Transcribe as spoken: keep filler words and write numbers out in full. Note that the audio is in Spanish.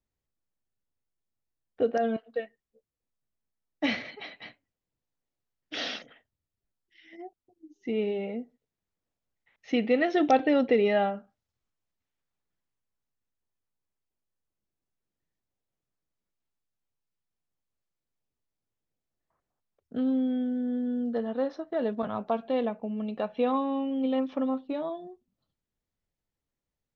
Totalmente. Sí, sí, tiene su parte de utilidad. Mm, de las redes sociales, bueno, aparte de la comunicación y la información,